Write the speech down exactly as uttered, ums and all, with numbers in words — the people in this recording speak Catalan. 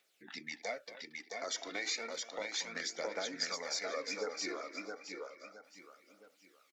Intimitat, intimitat, es coneixen, es coneixen més detalls de la seva vida privada.